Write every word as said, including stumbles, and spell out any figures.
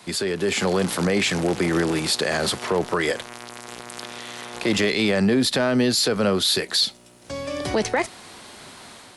You say additional information will be released as appropriate. K J E N News Time is seven oh six. With rec